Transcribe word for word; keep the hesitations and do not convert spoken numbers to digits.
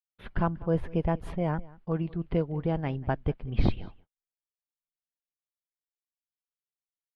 kanpo ez geratzea, hori dute gurean hainbatek misio.